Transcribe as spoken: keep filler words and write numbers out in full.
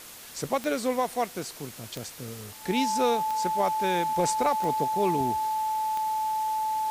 Se poate rezolva foarte scurt această criză, se poate păstra protocolul